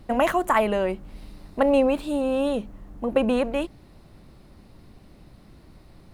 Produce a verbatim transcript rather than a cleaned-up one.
ยังไม่เข้าใจเลยมันมีวิธีมึงไปบีบดิ